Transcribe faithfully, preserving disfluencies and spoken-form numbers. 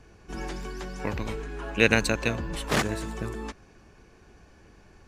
Photo लेना चाहते हो उसको ले सकते हो।